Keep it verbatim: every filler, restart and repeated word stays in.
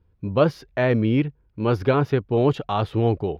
بس اے میر مژگاں سے پوچھ آنسوؤں کو